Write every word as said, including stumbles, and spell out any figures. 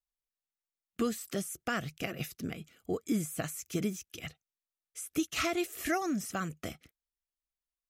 Buster sparkar efter mig och Isa skriker. Stick härifrån, Svante!